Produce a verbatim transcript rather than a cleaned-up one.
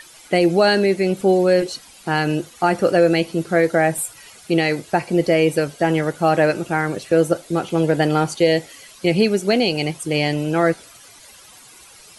they were moving forward. Um, I thought they were making progress. You know, back in the days of Daniel Ricciardo at McLaren, which feels much longer than last year, you know, he was winning in Italy, and Norris